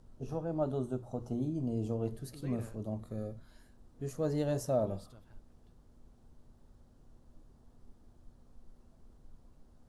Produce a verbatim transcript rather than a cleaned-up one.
J'aurai ma dose de protéines et j'aurai tout ce qu'il me faut. Donc, euh, je choisirai ça alors.